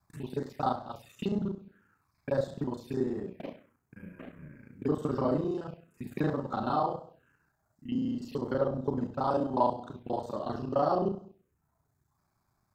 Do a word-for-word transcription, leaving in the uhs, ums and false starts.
você que está assistindo, peço que você é, dê o seu joinha, se inscreva no canal e se houver algum comentário, algo que possa ajudá-lo,